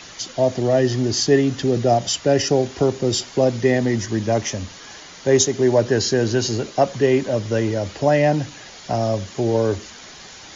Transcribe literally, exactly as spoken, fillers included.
authorizing the city to adopt special purpose flood damage reduction. Basically what this is, this is an update of the uh, plan uh, for